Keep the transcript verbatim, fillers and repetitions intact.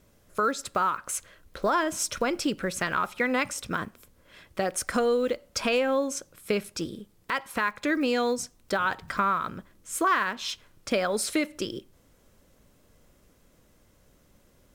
First box, plus twenty percent off your next month. That's code tails fifty at factormeals.com slash tails50.